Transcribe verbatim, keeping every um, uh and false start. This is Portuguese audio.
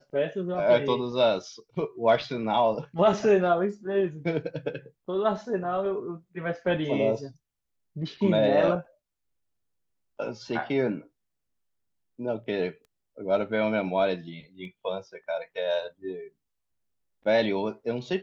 peças eu apanhei. É, todas as... O arsenal. O arsenal, isso mesmo. Todo o arsenal eu, eu tive a experiência. De chinela. Eu sei que... Não, que... Agora veio uma memória de, de infância, cara, que é de... Velho, eu não sei